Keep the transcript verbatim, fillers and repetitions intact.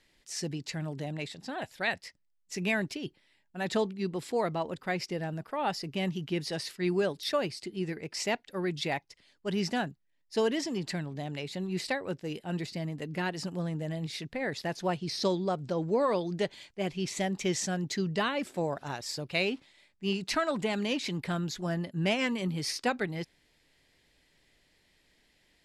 It's of eternal damnation. It's not a threat. It's a guarantee. When I told you before about what Christ did on the cross, again, he gives us free will, choice to either accept or reject what he's done. So it isn't eternal damnation. You start with the understanding that God isn't willing that any should perish. That's why he so loved the world that he sent his son to die for us, okay? The eternal damnation comes when man in his stubbornness